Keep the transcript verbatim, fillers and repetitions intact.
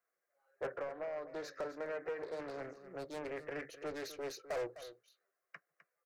The trauma of this culminated in him making retreats to the Swiss Alps.